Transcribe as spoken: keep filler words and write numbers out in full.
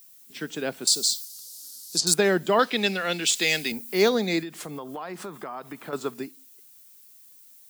Church at Ephesus. It says, they are darkened in their understanding, alienated from the life of God because of the